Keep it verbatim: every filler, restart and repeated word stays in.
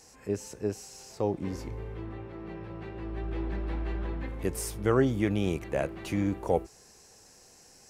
is, is so easy. It's very unique that two couples